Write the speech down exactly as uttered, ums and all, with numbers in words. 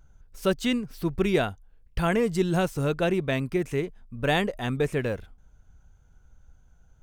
सचिन सुप्रिया, ठाणे जिल्हा सहकारी बँकेचे ब्रँड ॲम्बेसेडर.